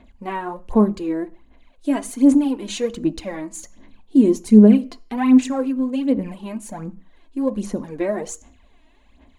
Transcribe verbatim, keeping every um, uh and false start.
Now, poor dear. Yes, his name is sure to be Terence. He is too late, and I am sure he will leave it in the hansom. He will be so embarrassed.